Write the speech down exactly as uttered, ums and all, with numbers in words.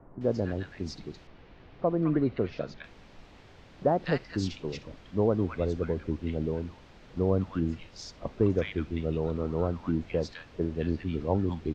together nicely. Common English or something. That has changed over. No one is worried about taking a loan. No one feels afraid of taking a loan, or no one feels that there is anything wrong in